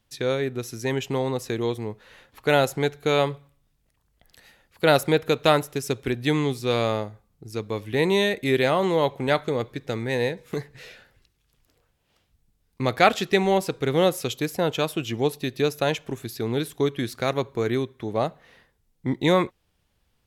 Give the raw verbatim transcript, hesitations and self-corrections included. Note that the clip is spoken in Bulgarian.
и да се вземеш много на сериозно. В крайна сметка, в крайна сметка танците са предимно за забавление и реално, ако някой ме пита мене, макар че те могат да се превърнат в съществена част от живота ти и ти да станеш професионалист, който изкарва пари от това, имам